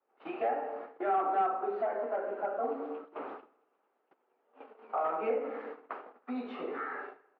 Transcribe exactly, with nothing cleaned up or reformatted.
ठीक है, यहाँ मैं आपको इस साइड से कर दिखाता हूँ, आगे पीछे